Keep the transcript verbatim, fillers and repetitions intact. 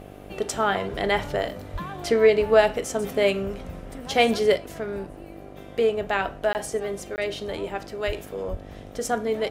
the time and effort to really work at something changes it from being about bursts of inspiration that you have to wait for to something that